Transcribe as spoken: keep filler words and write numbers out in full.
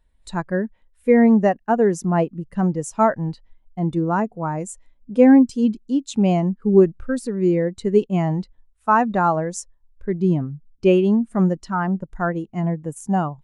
Tucker, fearing that others might become disheartened and do likewise, guaranteed each man who would persevere to the end five dollars per diem, dating from the time the party entered the snow.